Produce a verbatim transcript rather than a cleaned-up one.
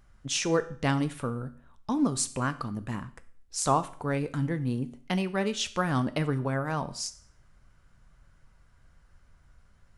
Short, downy fur, almost black on the back, soft gray underneath, and a reddish brown everywhere else.